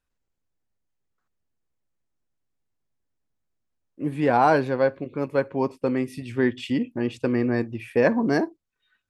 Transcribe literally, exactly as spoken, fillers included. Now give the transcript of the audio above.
Viaja, vai para um canto, vai para o outro também se divertir. A gente também não é de ferro, né?